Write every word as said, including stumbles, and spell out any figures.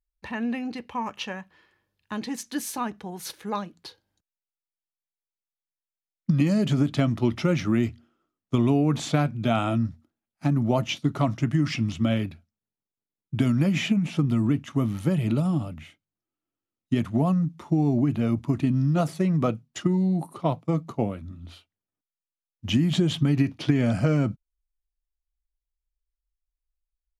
pending departure and his disciples' flight. Near to the temple treasury, the Lord sat down and watched the contributions made. Donations from the rich were very large, yet one poor widow put in nothing but two copper coins. Jesus made it clear her